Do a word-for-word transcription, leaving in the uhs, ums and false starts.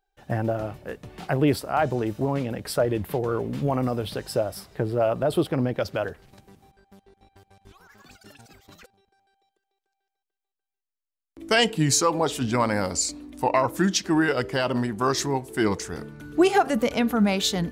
and uh, at least I believe willing and excited for one another's success, because uh, that's what's going to make us better. Thank you so much for joining us for our Future Career Academy virtual field trip. We hope that the information